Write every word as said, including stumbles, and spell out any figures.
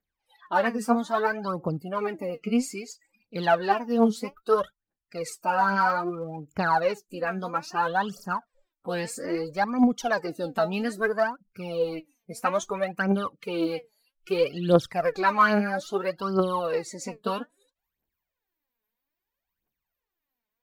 Ahora que estamos hablando continuamente de crisis, el hablar de un sector que está cada vez tirando más al alza, pues eh, llama mucho la atención. También es verdad que estamos comentando que, que los que reclaman sobre todo ese sector